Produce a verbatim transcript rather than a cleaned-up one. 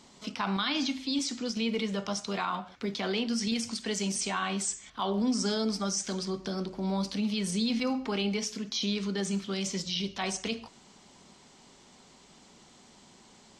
Ficar mais difícil para os líderes da pastoral, porque além dos riscos presenciais, há alguns anos nós estamos lutando com um monstro invisível, porém destrutivo das influências digitais precoces.